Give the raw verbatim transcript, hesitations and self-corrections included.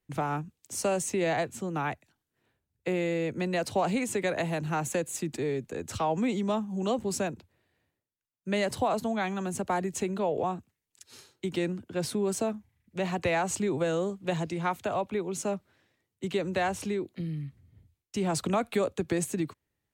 far, så siger jeg altid nej. Øh, men jeg tror helt sikkert, at han har sat sit øh, traume i mig, hundrede procent. Men jeg tror også nogle gange, når man så bare lige tænker over, igen, ressourcer, hvad har deres liv været? Hvad har de haft af oplevelser igennem deres liv? Mm. De har sgu nok gjort det bedste, de kunne.